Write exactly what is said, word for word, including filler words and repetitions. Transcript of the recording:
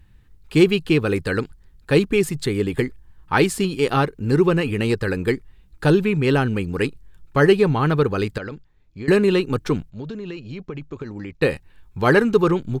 K V K வலைதளம், கைபேசிச் செயலிகள், ஐ C A R நிறுவன இணையதளங்கள், கல்வி மேலாண்மை முறை, பழைய மாணவர் வலைதளம், இளநிலை மற்றும் முதுநிலை இ படிப்புகள் உள்ளிட்ட வளர்ந்து வரும்